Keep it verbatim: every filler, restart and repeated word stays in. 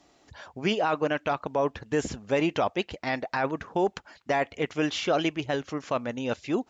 we are going to talk about this very topic, and I would hope that it will surely be helpful for many of you.